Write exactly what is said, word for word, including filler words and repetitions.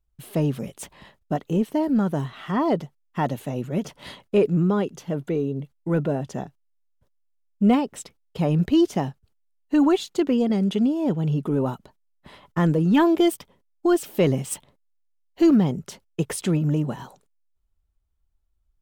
favourites, but if their mother had had a favourite, it might have been Roberta. Next came Peter, who wished to be an engineer when he grew up. And the youngest was Phyllis, who meant extremely well.